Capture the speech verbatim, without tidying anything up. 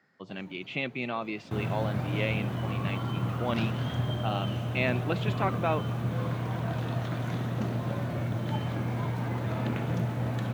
was an N B A champion, obviously, all N B A in twenty nineteen twenty. Um, and let's just talk about